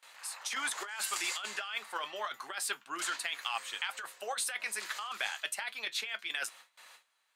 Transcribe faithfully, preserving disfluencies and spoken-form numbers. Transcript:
Choose Grasp of the Undying for a more aggressive bruiser tank option. After four seconds in combat, attacking a champion as